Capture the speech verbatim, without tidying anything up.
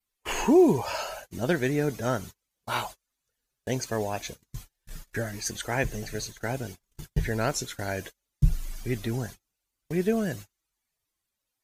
Whew, another video done. Wow. Thanks for watching. If you're already subscribed, thanks for subscribing. If you're not subscribed, what are you doing? What are you doing?